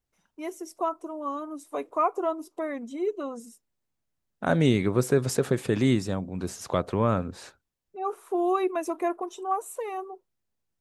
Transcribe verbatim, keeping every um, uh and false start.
E esses quatro anos, foi quatro anos perdidos? Amiga, você, você foi feliz em algum desses quatro anos? Eu fui, mas eu quero continuar sendo.